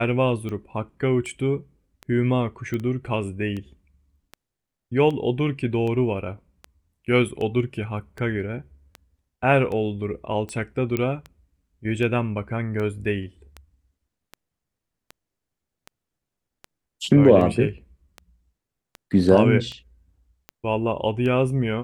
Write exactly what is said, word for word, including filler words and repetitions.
Pervaz durup hakka uçtu, hüma kuşudur kaz değil. Yol odur ki doğru vara, göz odur ki hakka göre, er oldur alçakta dura, yüceden bakan göz değil. Kim bu Öyle bir abi? şey. Abi Güzelmiş. valla adı yazmıyor.